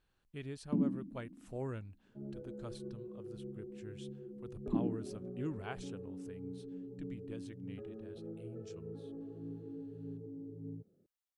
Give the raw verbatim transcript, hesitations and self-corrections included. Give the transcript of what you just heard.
It is, however, quite foreign to the custom of the Scriptures for the powers of irrational things to be designated as angels.